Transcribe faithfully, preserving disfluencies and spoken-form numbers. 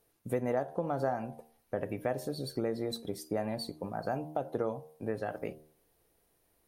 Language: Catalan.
Venerat com a sant per diverses esglésies cristianes i com a sant patró de Jardí.